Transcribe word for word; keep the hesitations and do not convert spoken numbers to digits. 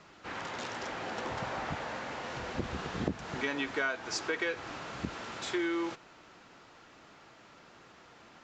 Again, you've got the spigot, two